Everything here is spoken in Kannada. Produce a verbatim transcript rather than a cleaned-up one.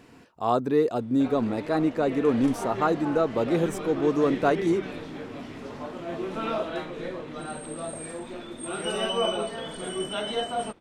ಆದ್ರೆ ಅದ್ನೀಗ ಮೆಕ್ಯಾನಿಕ್ ಆಗಿರೋ ನಿಮ್ ಸಹಾಯದಿಂದ ಬಗೆಹರಿಸ್ಕೋಬೋದು ಅಂತಾಗಿ